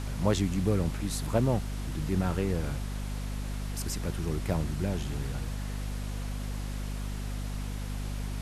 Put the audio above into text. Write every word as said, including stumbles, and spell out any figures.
Moi j'ai eu du bol en plus, vraiment, de démarrer, euh, parce que c'est pas toujours le cas en doublage.